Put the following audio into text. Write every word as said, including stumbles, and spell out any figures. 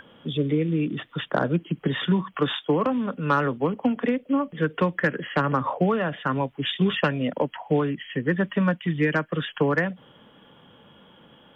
želeli izpostaviti prisluh prostorom malo bolj konkretno, zato ker sama hoja, samo poslušanje ob hoji seveda tematizira prostore.